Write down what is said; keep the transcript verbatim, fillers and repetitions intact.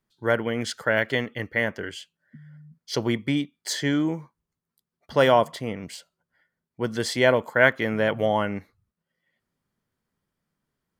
Red Wings, Kraken, and Panthers. So we beat two playoff teams with the Seattle Kraken that won